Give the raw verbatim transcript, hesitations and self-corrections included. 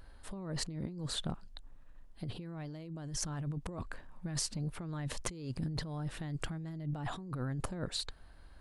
forest near Ingolstadt, and here I lay by the side of a brook, resting from my fatigue until I felt tormented by hunger and thirst.